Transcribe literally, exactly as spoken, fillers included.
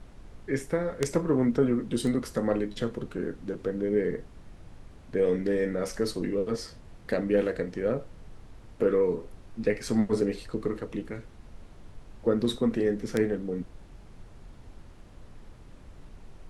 Esta, esta pregunta yo, yo siento que está mal hecha porque depende de, de dónde nazcas o vivas, cambia la cantidad, pero ya que somos de México creo que aplica. ¿Cuántos continentes hay en el mundo?